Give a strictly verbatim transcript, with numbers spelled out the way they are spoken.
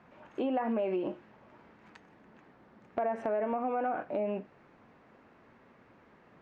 y las medí para saber más o menos en